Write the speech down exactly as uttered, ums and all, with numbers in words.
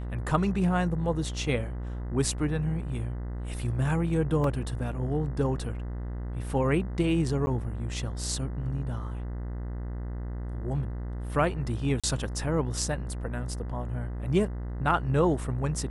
and coming behind the mother's chair, whispered in her ear, "If you marry your daughter to that old dotard, before eight days are over you shall certainly die." The woman, frightened to hear such a terrible sentence pronounced upon her, and yet not know from whence it